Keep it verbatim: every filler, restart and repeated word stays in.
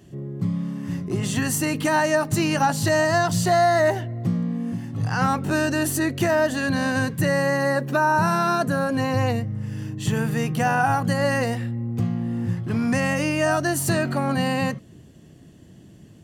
Et je sais qu'ailleurs t'iras chercher un peu de ce que je ne t'ai pas donné. Je vais garder le meilleur de ce qu'on est.